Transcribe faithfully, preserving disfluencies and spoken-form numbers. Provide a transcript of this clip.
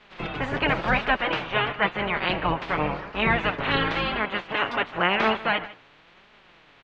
This is going to break up any junk that's in your ankle from years of pounding or just not much lateral side